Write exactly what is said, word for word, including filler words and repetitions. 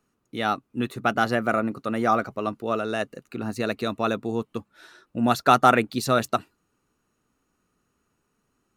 Ja nyt hypätään sen verran niin tuonne jalkapallon puolelle, että, että kyllähän sielläkin on paljon puhuttu muun muassa Katarin kisoista.